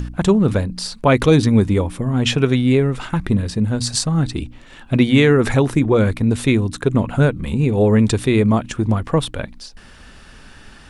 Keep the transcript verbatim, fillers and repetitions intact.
At all events, by closing with the offer, I should have a year of happiness in her society, and a year of healthy work in the fields could not hurt me or interfere much with my prospects.